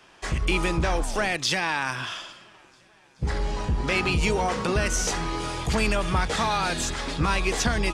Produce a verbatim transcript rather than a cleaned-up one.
Even though fragile, baby, you are blessed. Queen of my cards, my eternity.